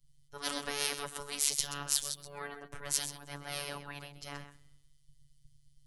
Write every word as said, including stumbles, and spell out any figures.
The little babe of Felicitas was born in the prison where they lay awaiting death.